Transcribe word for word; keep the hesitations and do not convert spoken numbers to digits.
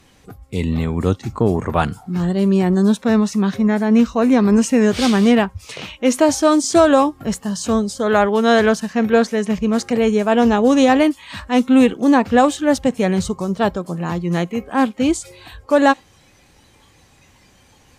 El neurótico urbano. Madre mía, no nos podemos imaginar a Annie Hall llamándose de otra manera. Estas son solo, estas son solo algunos de los ejemplos, les decimos, que le llevaron a Woody Allen a incluir una cláusula especial en su contrato con la United Artists, con la